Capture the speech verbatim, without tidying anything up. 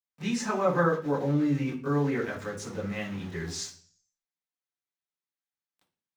These, however, were only the earlier efforts of the man-eaters.